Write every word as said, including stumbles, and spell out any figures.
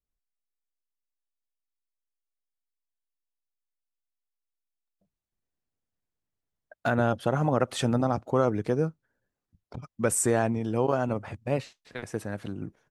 انا بصراحه ما جربتش ان انا العب كوره قبل كده. بس يعني اللي هو انا ما بحبهاش اساسا. أنا في